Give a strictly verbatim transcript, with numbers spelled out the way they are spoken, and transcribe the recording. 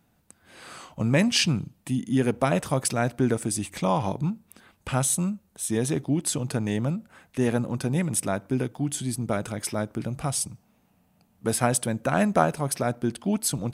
Und Menschen, die ihre Beitragsleitbilder für sich klar haben, passen sehr, sehr gut zu Unternehmen, deren Unternehmensleitbilder gut zu diesen Beitragsleitbildern passen. Das heißt, wenn dein Beitragsleitbild gut zum